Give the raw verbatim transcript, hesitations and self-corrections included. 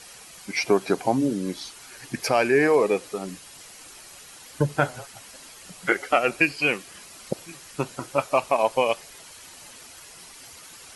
üç dört yapamıyor muyuz? İtalya'ya orası hani. Kardeşim. Ama